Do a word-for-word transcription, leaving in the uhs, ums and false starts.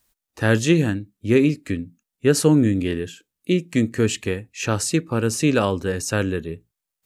Tercihen ya ilk gün ya son gün gelir. İlk gün köşke şahsi parasıyla aldığı eserleri,